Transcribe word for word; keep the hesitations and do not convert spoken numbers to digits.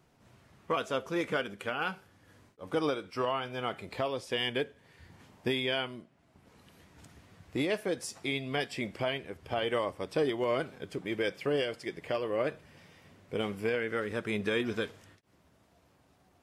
Right, so I've clear coated the car. I've got to let it dry and then I can colour sand it. The um, the efforts in matching paint have paid off. I'll tell you what, it took me about three hours to get the colour right, but I'm very, very happy indeed with it.